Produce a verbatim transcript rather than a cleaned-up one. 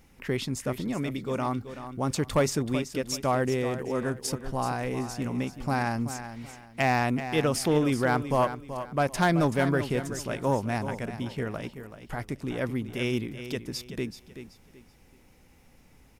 creation stuff, and you know maybe go down once or twice a week, get started, order supplies, you know make plans, and it'll slowly ramp up. By the time November hits, it's like, oh man, I gotta be here like practically every day to get this big